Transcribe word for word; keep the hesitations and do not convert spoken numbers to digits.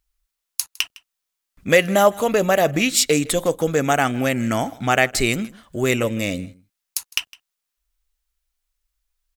Medna okombe mar abich ei tok okombe mar ang'wen no marateng' welo ng'eny